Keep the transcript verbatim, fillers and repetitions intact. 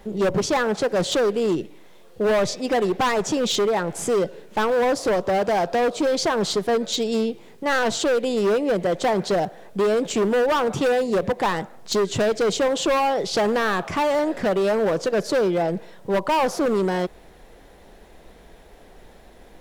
也不像这个税吏，我一个礼拜进食两次，凡我所得的都捐上十分之一。那税吏远远地站着，连举目望天也不敢，只捶着胸说：神啊，开恩可怜我这个罪人。我告诉你们，